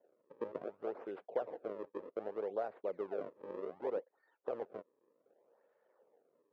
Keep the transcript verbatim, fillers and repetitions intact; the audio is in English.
versus question, which is a little less, whether they're good at some of the